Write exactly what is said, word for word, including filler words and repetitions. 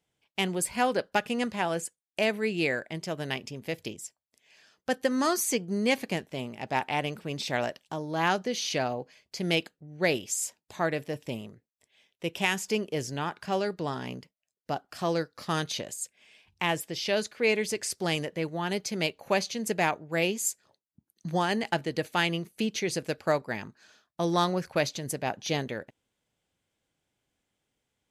and was held at Buckingham Palace every year until the nineteen fifties. But the most significant thing about adding Queen Charlotte allowed the show to make race part of the theme. The casting is not colorblind, but color conscious, as the show's creators explained that they wanted to make questions about race one of the defining features of the program, along with questions about gender.